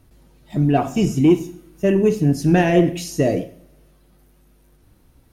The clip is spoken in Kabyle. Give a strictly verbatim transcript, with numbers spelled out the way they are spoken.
Ḥemmleɣ tizlit talwit n Smaɛil Kessay.